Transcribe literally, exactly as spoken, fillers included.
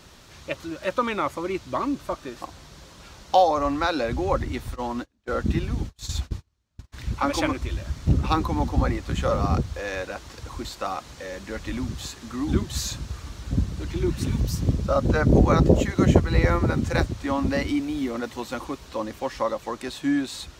Ett, ett av mina favoritband faktiskt. Ja. Aron Mellergård ifrån Dirty Loops. Han kommer, till det. han kommer att komma dit och köra eh, rätt schyssta eh, Dirty Loops grooves. Dirty Loops Loops. Så att eh, på vårt tjugoårsjubileum den trettionde i nionde tjugohundrasjutton i Forshaga Folkets hus